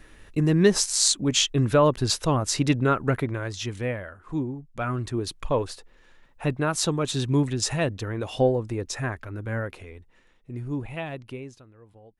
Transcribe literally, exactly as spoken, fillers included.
In the mists which enveloped his thoughts, he did not recognize Javert, who, bound to his post, had not so much as moved his head during the whole of the attack on the barricade, and who had gazed on the revolt